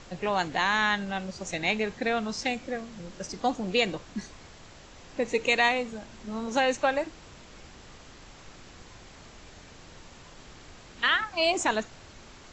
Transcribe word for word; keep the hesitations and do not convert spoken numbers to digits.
Jean-Claude Van Damme, Arnold Schwarzenegger, creo, no sé, creo, te estoy confundiendo. Pensé que era esa, ¿no, no sabes cuál es? Ah, esa, la